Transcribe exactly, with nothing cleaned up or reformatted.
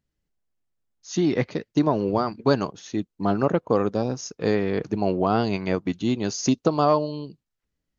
Sí, es que Demon One, bueno, si mal no recuerdas, eh, Demon One en El Genius sí tomaba un